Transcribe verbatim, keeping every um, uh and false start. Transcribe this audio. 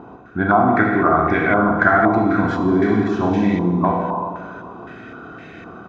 Le navi catturate erano cariche di considerevoli somme in oro.